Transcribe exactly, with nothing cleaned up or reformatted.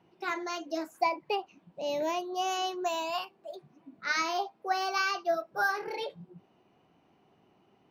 Cama yo salté, me bañé y me vestí, a escuela yo corrí.